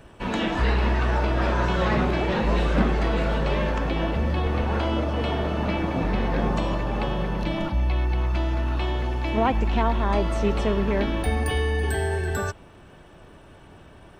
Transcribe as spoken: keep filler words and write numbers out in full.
I like the cowhide seats over here.